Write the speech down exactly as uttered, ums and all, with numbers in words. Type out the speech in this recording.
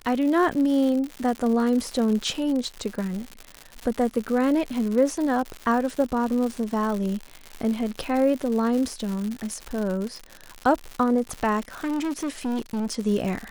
I do not mean that the limestone changed to granite, but that the granite had risen up out of the bottom of the valley and had carried the limestone, I suppose, up on its back hundreds of feet into the air.